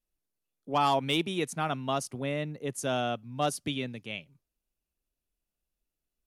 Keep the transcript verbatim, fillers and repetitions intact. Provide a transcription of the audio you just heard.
while maybe it's not a must win, it's a must be in the game.